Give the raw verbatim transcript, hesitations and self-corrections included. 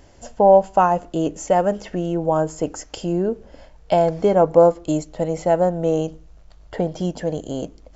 four five eight seven three one six Q and date of birth is twenty seven May twenty twenty-eight.